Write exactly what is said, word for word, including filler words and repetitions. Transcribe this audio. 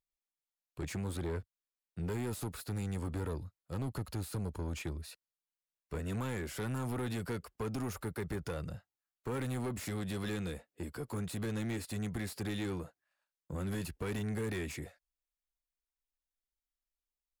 Почему зря? Да я, собственно, и не выбирал. Оно как-то само получилось. Понимаешь, она вроде как подружка капитана. Парни вообще удивлены, и как он тебя на месте не пристрелил. Он ведь парень горячий.